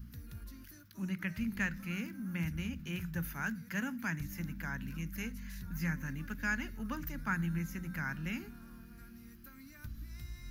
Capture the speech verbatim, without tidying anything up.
उन्हें कटिंग करके मैंने एक दफ़ा गर्म पानी से निकाल लिए थे। ज़्यादा नहीं पकाने, उबलते पानी में से निकाल लें।